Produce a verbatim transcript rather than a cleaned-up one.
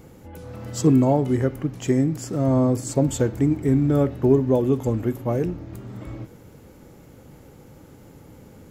So now we have to change uh, some setting in uh, Tor browser config file.